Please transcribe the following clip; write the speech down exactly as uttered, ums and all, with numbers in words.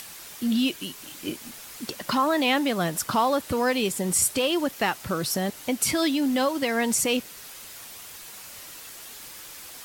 you, you call an ambulance, call authorities, and stay with that person until you know they're in safe